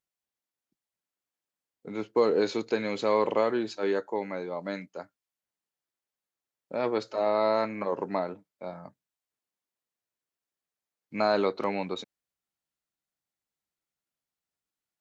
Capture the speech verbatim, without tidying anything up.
Entonces, por eso tenía un sabor raro y sabía como medio a menta. Ah, pues está normal, o sea, nada del otro mundo.